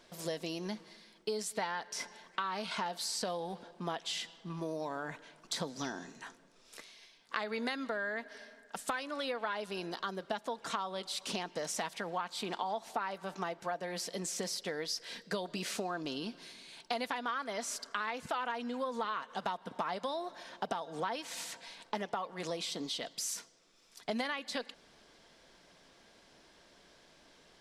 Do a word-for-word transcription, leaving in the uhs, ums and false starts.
of living is that I have so much more to learn. I remember finally arriving on the Bethel College campus after watching all five of my brothers and sisters go before me. And if I'm honest, I thought I knew a lot about the Bible, about life, and about relationships. And then I took